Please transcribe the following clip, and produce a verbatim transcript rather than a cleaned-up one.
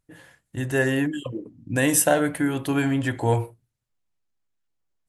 E daí, meu, nem sabe o que o YouTube me indicou.